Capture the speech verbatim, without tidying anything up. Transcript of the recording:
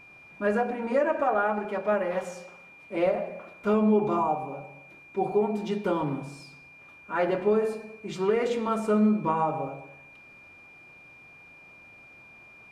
Mas a primeira palavra que aparece é Tamobhava, por conta de Tamas. Aí depois Shleshmasanbhava,